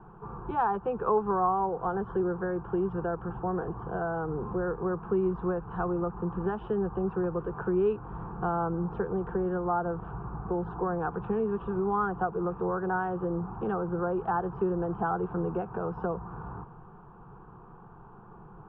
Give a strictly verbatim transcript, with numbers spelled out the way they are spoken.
Yeah, I think overall, honestly, we're very pleased with our performance. Um, we're, we're pleased with how we looked in possession, the things we were able to create. Um, certainly created a lot of goal-scoring opportunities, which is what we want. I thought we looked organized, and you know, it was the right attitude and mentality from the get-go. So